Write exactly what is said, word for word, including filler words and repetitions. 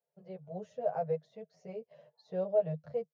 des bouches avec succès sur le traité